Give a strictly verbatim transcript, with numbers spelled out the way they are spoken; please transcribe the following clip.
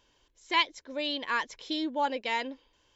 Set green at Q one again.